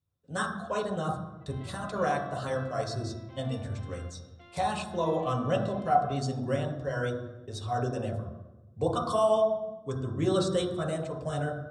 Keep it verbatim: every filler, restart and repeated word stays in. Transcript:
Not quite enough to counteract the higher prices and interest rates. Cash flow on rental properties in Grand Prairie is harder than ever. Book a call with the Real Estate Financial Planner